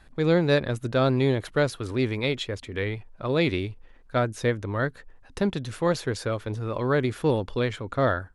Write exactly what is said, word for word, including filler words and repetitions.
We learned that as the Dawn Noon Express was leaving H yesterday, a lady, God save the mark, attempted to force herself into the already full palatial car.